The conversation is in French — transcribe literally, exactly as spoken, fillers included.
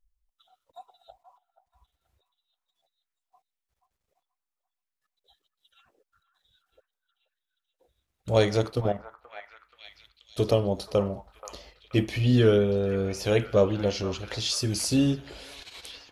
Ouais, exactement. Totalement, totalement. Et puis, euh, c'est vrai que, bah oui, là, je, je réfléchissais aussi.